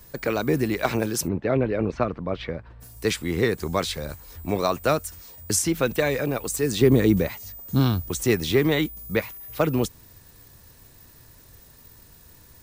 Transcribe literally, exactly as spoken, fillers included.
العباد اللي احنا الاسم نتاعنا لانه صارت برشا تشويهات وبرشا مغالطات. الصفه نتاعي انا استاذ جامعي باحث. مم. استاذ جامعي باحث فرد مست...